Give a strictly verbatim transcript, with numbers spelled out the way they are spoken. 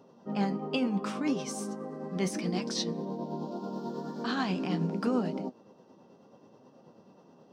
and increase this connection. I am good.